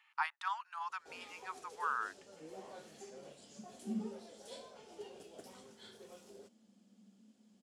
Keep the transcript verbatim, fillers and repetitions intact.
I don't know the meaning of the word.